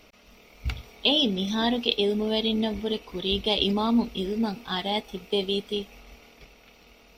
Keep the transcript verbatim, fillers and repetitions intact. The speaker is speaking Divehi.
އެއީ މިހާރުގެ ޢިލްމުވެރިންނަށް ވުރެ ކުރީގައި އިމާމުން ޢިލްމަށް އަރައި ތިއްބެވީތީ